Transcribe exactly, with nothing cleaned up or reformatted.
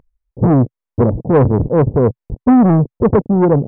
que, por as coisas, esse espírito, esse aqui era